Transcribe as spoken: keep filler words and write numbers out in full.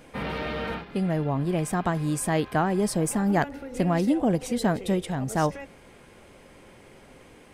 英女王伊麗莎白二世九十一歲生日，成為英國歷史上最長壽